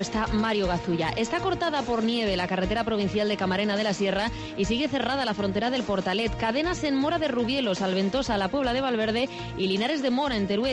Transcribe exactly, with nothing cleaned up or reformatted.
Está Mario Gazulla. Está cortada por nieve la carretera provincial de Camarena de la Sierra y sigue cerrada la frontera del Portalet. Cadenas en Mora de Rubielos, Alventosa, La Puebla de Valverde y Linares de Mora en Teruel.